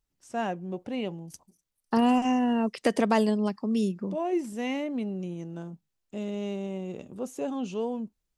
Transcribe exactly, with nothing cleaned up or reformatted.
sabe? Meu primo. Ah, o que tá trabalhando lá comigo. Pois é, menina. É, você arranjou um